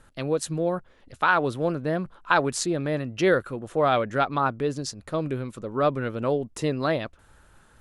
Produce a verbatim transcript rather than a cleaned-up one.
And what's more, if I was one of them, I would see a man in Jericho before I would drop my business and come to him for the rubbing of an old tin lamp.